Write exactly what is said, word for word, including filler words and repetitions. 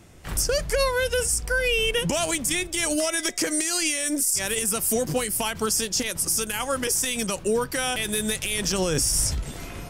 Took over the screen. But we did get one of the chameleons. And it is a four point five percent chance. So now we're missing the Orca and then the Angelus.